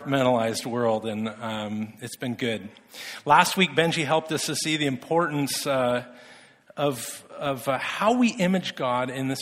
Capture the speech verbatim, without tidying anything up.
Mentalized world, and um, it's been good. Last week, Benji helped us to see the importance uh, of of uh, how we image God in this